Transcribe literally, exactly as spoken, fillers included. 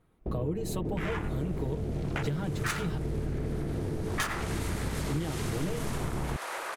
ᱠᱟᱹᱣᱰᱤ ᱥᱚᱯᱚᱦᱚᱫ ᱟᱹᱱ ᱠᱚ ᱡᱟᱦᱟᱸ ᱡᱷᱩᱸᱠᱤ ᱤᱧᱟᱹᱜ ᱢᱚᱱᱮ